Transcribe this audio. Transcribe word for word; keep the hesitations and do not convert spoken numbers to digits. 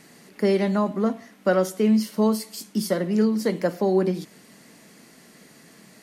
que era noble per als temps foscs i servils en què fou erigit.